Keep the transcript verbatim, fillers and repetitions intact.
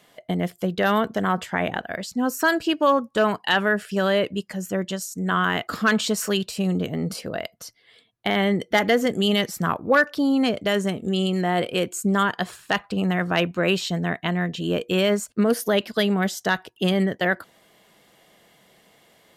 And if they don't, then I'll try others. Now, some people don't ever feel it because they're just not consciously tuned into it. And that doesn't mean it's not working. It doesn't mean that it's not affecting their vibration, their energy. It is most likely more stuck in their